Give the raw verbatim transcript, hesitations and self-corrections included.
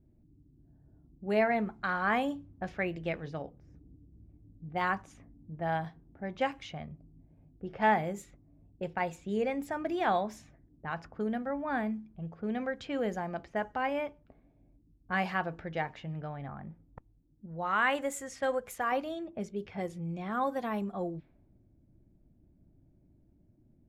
Where am I afraid to get results? That's the projection. Because if I see it in somebody else, that's clue number one. And clue number two is I'm upset by it. I have a projection going on. Why this is so exciting is because now that I'm aware